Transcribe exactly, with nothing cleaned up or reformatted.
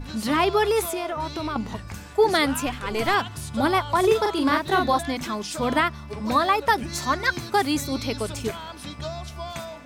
ड्राइभरले सेयर अटोमा भक्कु मान्छे हालेर मलाई अलिकति मात्र बस्ने ठाउँ छोड्दा मलाई त झनक्क रिस उठेको थियो।